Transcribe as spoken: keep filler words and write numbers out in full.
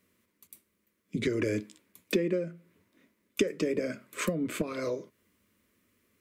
You go to Data, Get Data from File,